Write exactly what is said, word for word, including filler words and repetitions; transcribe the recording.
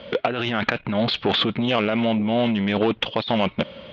Adrien Quatennens pour soutenir l'amendement numéro trois cent vingt-neuf.